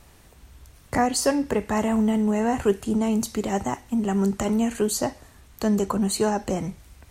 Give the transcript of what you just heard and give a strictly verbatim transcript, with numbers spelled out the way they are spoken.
Carson prepara una nueva rutina inspirada en la montaña rusa donde conoció a Ben.